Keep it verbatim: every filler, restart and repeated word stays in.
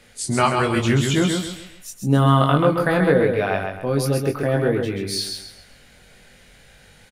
It's not really juice juice? No, I'm a cranberry guy. I've always liked the cranberry juice.